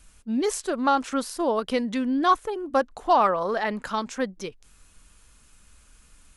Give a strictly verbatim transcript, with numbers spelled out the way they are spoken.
Mister Montresor can do nothing but quarrel and contradict.